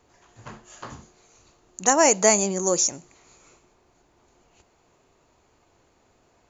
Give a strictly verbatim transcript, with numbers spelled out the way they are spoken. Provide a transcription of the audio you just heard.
давай даня милохин